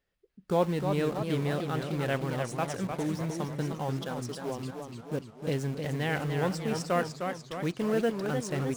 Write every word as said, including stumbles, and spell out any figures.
God made male and female and He made everyone else. That's imposing something on Genesis one that isn't in there. And once we start tweaking with it and saying we